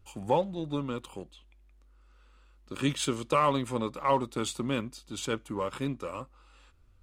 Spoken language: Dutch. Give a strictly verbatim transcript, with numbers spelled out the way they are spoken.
wandelde met God. De Griekse vertaling van het Oude Testament, de Septuaginta,